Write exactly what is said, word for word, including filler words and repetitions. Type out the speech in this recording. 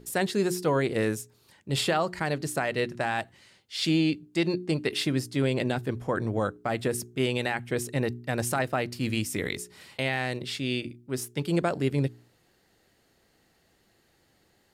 Essentially, the story is Nichelle kind of decided that she didn't think that she was doing enough important work by just being an actress in a, in a sci-fi T V series. And she was thinking about leaving the